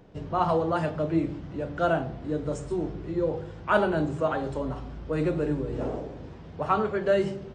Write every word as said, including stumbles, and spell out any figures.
maaha wallahi qabiil iyo qaran iyo dastuur iyo calan aan difaacayo toona way ga bari weeyaan waxaan u xidhay